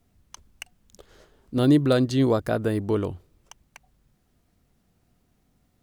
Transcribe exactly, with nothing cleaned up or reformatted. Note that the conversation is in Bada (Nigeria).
Nani belanji wakadai bolo.